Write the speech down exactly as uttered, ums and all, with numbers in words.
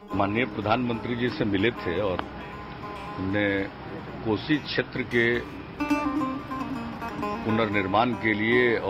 माननीय प्रधानमंत्री जी से मिले थे और हमने कोसी क्षेत्र के पुनर्निर्माण के लिए